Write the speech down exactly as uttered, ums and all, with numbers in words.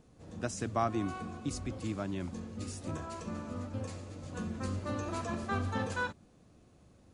da se bavim ispitivanjem istine.